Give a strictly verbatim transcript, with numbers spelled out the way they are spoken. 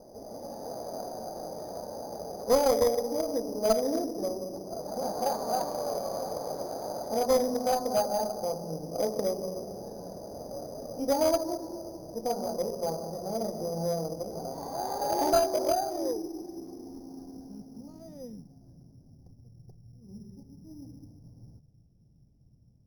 Well, then the kids is never used to. And then you talk about basketball teams. Okay. See that happen? You're talking about baseball, because the man is doing well in baseball. How about the Braves?